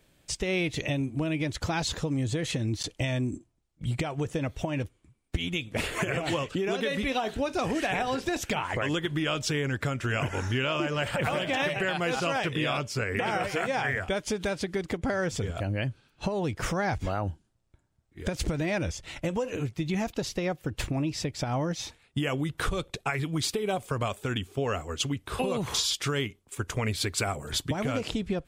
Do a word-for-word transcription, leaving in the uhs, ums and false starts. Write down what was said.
stage and went against classical musicians, and you got within a point of beating them. Well, you know, they'd be, be like, "What the? Who the hell is this guy?" Well, look at Beyonce and her country album. You know, I like, I like okay. to compare myself right. to Beyonce. Yeah. Right. yeah. yeah, that's a that's a good comparison. Yeah. Okay. Holy crap! Wow, yeah. That's bananas. And what did you have to stay up for twenty-six hours? Yeah, we cooked. I we stayed up for about thirty-four hours. We cooked oh. straight for twenty-six hours. Because, why would they keep you up